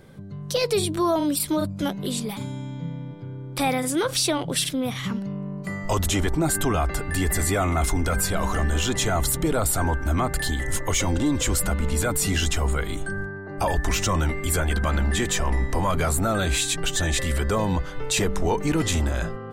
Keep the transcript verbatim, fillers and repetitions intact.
Kiedyś było mi smutno i źle. Teraz znów się uśmiecham. Od dziewiętnastu lat Diecezjalna Fundacja Ochrony Życia wspiera samotne matki w osiągnięciu stabilizacji życiowej. A opuszczonym i zaniedbanym dzieciom pomaga znaleźć szczęśliwy dom, ciepło i rodzinę.